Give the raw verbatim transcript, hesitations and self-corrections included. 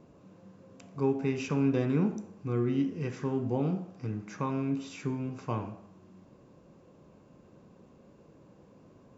Goh Pei Siong Daniel Marie Ethel Bong and Chuang Hsueh Fang